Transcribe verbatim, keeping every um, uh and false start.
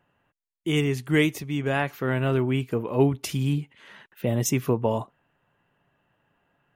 It is great to be back for another week of O T Fantasy Football.